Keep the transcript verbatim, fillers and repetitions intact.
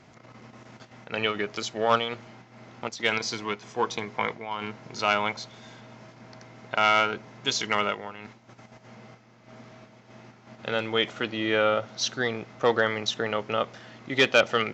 And then you'll get this warning. Once again, this is with fourteen point one Xilinx. Uh, just ignore that warning. And then wait for the uh, screen programming screen to open up. You get that from